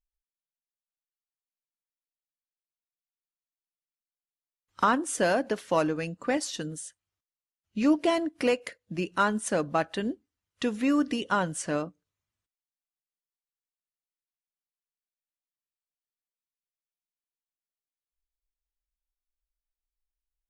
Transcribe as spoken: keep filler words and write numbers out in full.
Answer the following questions. You can click the Answer button to view the answer.